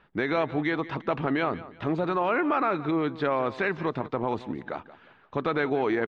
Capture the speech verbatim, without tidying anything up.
내가 보기에도 답답하면 당사자는 얼마나 그 저 셀프로 답답하겠습니까? 걷다 대고 예